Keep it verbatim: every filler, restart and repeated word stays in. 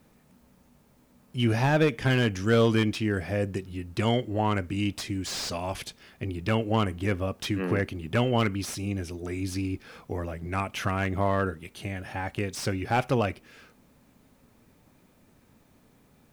you have it kind of drilled into your head that you don't want to be too soft and you don't want to give up too mm. quick and you don't want to be seen as lazy or like not trying hard or you can't hack it. So you have to like